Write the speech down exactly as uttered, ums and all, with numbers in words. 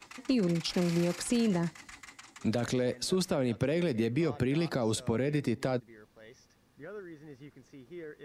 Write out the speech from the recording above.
i ugljičnog dioksida. Dakle, sustavni pregled je bio prilika usporediti ta